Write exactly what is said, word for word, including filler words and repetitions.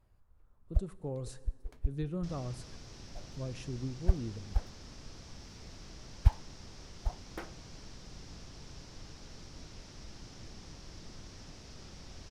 But of course, if they don't ask, why should we worry them?